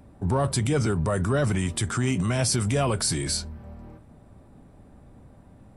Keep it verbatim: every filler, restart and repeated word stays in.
brought together by gravity to create massive galaxies.